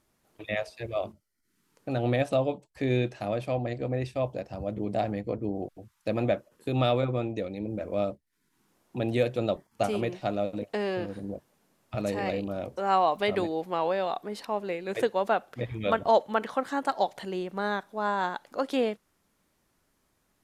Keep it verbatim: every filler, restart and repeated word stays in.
แมสใช่เปล่าหนังแมสเราก็คือถามว่าชอบไหมก็ไม่ได้ชอบแต่ถามว่าดูได้ไหมก็ดูแต่มันแบบคือมาเวลมันเดี๋ยวนี้มันแบบว่ามันเยอะจนแบบตาจริงมไม่ทันแล้วเลยเออเออมันแบบอะไรใช่อะไรมาเราอ่ะไม่ดูตามไม่มาเวลอ่ะไม่ชอบเลยรู้ไม่สึกว่าแบบไม่ดูเลยมันออกมันค่อนข้างจะออกทะเลมากว่าโอเค